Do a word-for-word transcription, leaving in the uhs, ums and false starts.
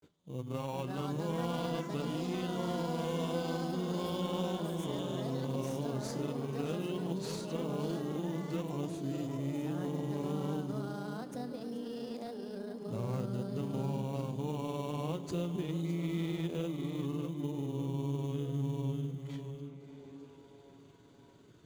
وبعدها بين سر المستودع فيها عدد ما هات به الملك.